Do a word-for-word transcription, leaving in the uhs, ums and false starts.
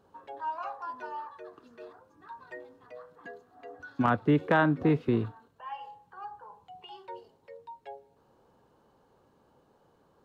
Matikan T V.